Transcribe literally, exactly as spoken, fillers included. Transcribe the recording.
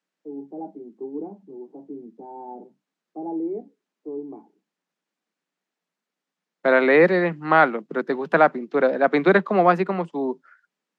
Me gusta la pintura, me gusta pintar. Para leer, soy malo. Para leer eres malo, pero te gusta la pintura. La pintura es como así como su,